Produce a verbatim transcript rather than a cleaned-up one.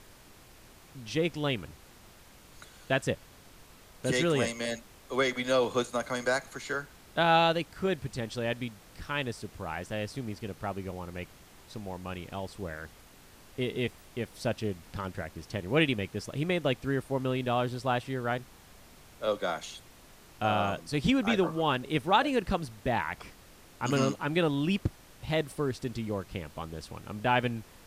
Jake Layman. That's it. That's Jake really Layman. It. Oh, wait, we know Hood's not coming back for sure? Uh, they could potentially. I'd be kind of surprised. I assume he's going to probably go want to make some more money elsewhere if if such a contract is tenured. What did he make this? He made like three or four million dollars this last year, right? Oh gosh. Uh, um, so he would be I the one. If Rodney Hood comes back, I'm mm-hmm. gonna I'm gonna leap headfirst into your camp on this one. I'm diving